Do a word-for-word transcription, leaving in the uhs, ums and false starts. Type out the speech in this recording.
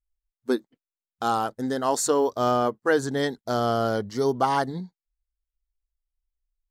but uh, and then also uh, President uh, Joe Biden